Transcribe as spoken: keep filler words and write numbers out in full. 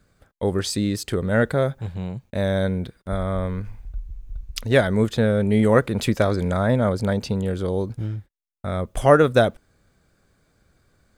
overseas to America. Mm-hmm. And um, yeah, I moved to New York in two thousand nine. I was nineteen years old. Mm. Uh, part of that